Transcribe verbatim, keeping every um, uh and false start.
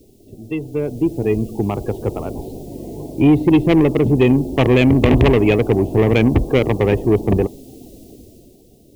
des de diferents comarques catalanes. I si li sembla, president, parlem doncs de la diada que avui celebrem, que repeteixo és també la